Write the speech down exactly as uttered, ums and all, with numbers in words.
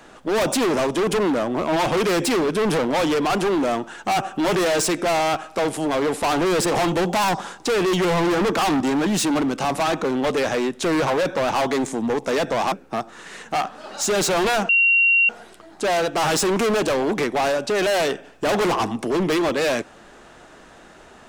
我話朝頭早沖涼，我佢哋係朝頭早沖涼，我夜晚沖涼。啊，我哋係食啊豆腐牛肉飯，佢哋食漢堡包，即係你樣樣都搞唔掂嘅。於是我哋咪嘆翻一句：我哋係最後一代孝敬父母，第一代孝啊啊！事實上咧，即係但係聖經咧就好奇怪啊！即係咧有個藍本俾我哋誒，